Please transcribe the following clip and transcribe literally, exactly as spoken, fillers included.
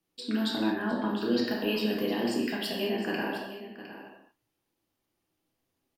Una sola nau amb dues capelles laterals i capçalera de carreus.